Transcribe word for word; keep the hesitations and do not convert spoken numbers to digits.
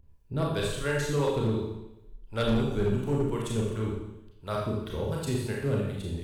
నా బెస్ట్ ఫ్రెండ్స్లో ఒకరు నన్ను వెన్నుపోటు పొడిచినప్పుడు నాకు ద్రోహం చేసినట్టు అనిపించింది.